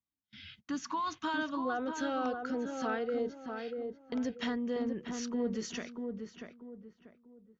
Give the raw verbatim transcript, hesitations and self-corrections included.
The school is part of the Lamar-Consolidated Independent School District.